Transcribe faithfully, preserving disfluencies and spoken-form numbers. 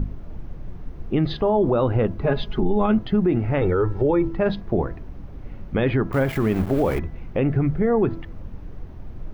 Install wellhead test tool on tubing hanger void test port. Measure pressure in void and compare with